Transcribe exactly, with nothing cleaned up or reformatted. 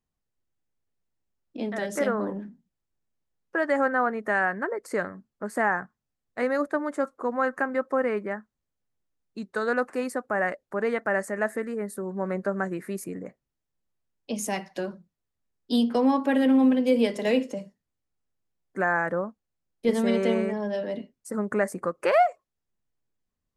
Y Ay, entonces, pero, bueno, pero deja una bonita, no lección. O sea, a mí me gustó mucho cómo él cambió por ella y todo lo que hizo para, por ella para hacerla feliz en sus momentos más difíciles. exacto. ¿Y cómo perder un hombre en diez días? ¿Te la viste? Claro, Yo no me lo he ese, ese terminado de ver. es un clásico. ¿Qué?